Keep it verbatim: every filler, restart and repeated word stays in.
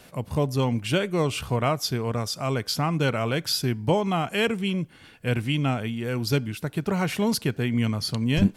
obchodzą Grzegorz, Horacy oraz Aleksander, Aleksy, Bona, Erwin, Erwina i Eusebiusz. Takie trochę śląskie te imiona są, nie?